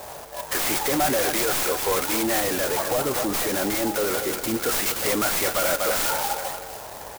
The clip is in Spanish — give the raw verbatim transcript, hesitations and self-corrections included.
El sistema nervioso coordina el adecuado funcionamiento de los distintos sistemas y aparatos.